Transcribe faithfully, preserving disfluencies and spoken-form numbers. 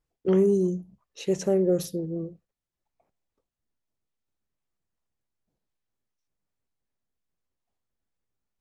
Ay, şeytan görsün bunu.